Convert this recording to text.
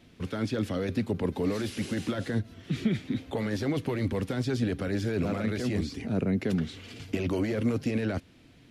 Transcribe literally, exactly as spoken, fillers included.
Importancia alfabético por colores, pico y placa. Comencemos por importancia, si le parece, de lo arranquemos, más reciente. Arranquemos. El gobierno tiene la